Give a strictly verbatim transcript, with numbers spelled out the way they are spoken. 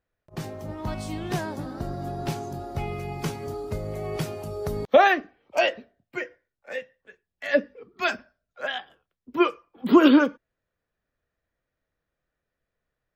哎哎不哎哎不不不不。